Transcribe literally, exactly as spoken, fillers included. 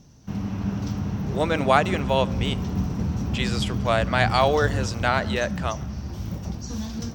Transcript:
"Woman, why do you involve me?" Jesus replied, "My hour has not yet come."